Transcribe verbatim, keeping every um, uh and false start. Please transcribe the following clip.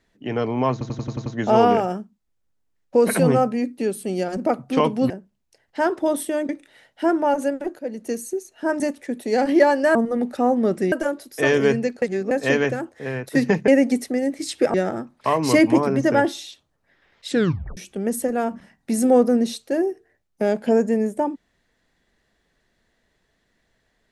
İnanılmaz güzel oluyor. Aa, porsiyonlar büyük diyorsun yani. Bak bu, Çok bu hem porsiyon büyük hem malzeme kalitesiz hem de kötü ya. Yani ne anlamı kalmadı. Nereden tutsan evet elinde kalıyor. evet Gerçekten evet Türkiye'de gitmenin hiçbir ya. almadı Şey peki bir de ben maalesef. ş- şey düşünmüştüm. Mesela bizim oradan işte e, Karadeniz'den